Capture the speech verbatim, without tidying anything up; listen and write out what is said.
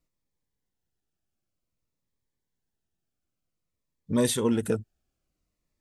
ماشي قول لي كده.